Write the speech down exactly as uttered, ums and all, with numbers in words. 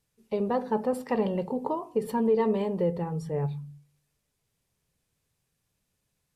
Hainbat gatazkaren lekuko izan dira mendeetan zehar.